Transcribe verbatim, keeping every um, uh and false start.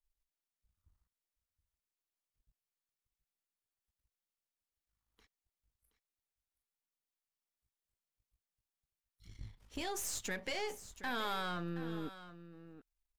He'll strip it. Strip um, it. um